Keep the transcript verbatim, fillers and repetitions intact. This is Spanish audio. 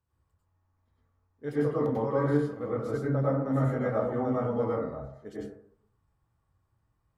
Estos motores representan una generación más moderna.